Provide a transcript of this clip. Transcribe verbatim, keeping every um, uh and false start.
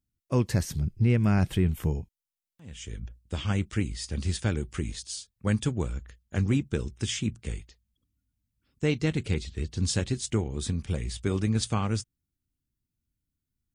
Old Testament, Nehemiah three and four. Eliashib, the high priest, and his fellow priests went to work and rebuilt the sheep gate. They dedicated it and set its doors in place, building as far as